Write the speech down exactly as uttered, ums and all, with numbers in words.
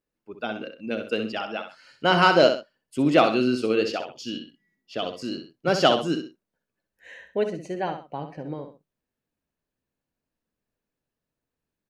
不断的那增加这样。那他的主角就是所谓的小智，小智，那小智，我只知道宝可梦。